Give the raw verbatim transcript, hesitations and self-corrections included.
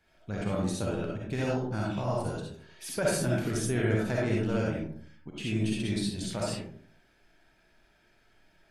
Later on he studied at McGill and Harvard. He's best known for his theory of Hegelian learning, which he introduced in his classic